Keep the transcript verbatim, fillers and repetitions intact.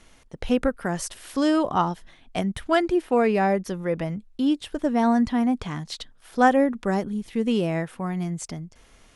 The paper crust flew off, and twenty-four yards of ribbon, each with a valentine attached, fluttered brightly through the air for an instant.